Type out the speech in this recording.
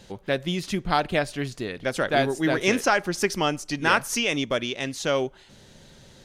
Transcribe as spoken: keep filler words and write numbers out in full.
that these two podcasters did. That's right. That's, we were, we were inside it. for six months, did not yeah. see anybody, and so